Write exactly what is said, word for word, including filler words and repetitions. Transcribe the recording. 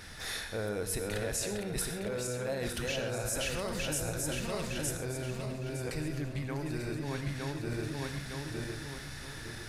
Euh, cette création, euh, cette euh, elle touche à sa chauffe, à sa chauffe, quel est le bilan de